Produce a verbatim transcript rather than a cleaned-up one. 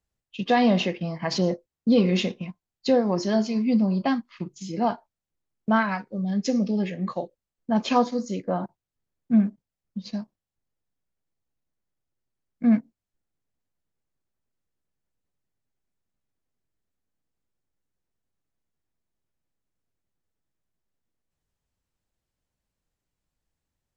是专业水平还是业余水平？就是我觉得这个运动一旦普及了，那我们这么多的人口，那挑出几个，嗯，你说，嗯